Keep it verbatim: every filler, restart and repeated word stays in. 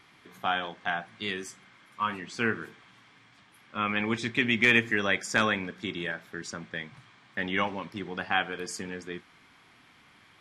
file path is on your server. Um, and which it could be good if you're like selling the P D F or something, and you don't want people to have it as soon as they